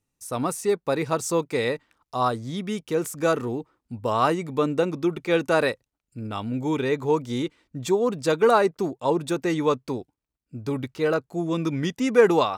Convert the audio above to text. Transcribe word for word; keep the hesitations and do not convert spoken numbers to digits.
ಸಮಸ್ಯೆ ಪರಿಹರ್ಸೋಕೆ ಆ ಇ.ಬಿ. ಕೆಲ್ಸ್ಗಾರ್ರು ಬಾಯಿಗ್ ಬಂದಂಗ್ ದುಡ್ಡ್ ಕೇಳ್ತಾರೆ, ನಮ್ಗೂ ರೇಗ್ಹೋಗಿ ಜೋರ್ ಜಗ್ಳ ಆಯ್ತು ಅವ್ರ್ ಜೊತೆ ಇವತ್ತು. ದುಡ್ಡ್ ಕೇಳಕ್ಕೂ ಒಂದ್ ಮಿತಿ ಬೇಡ್ವಾ!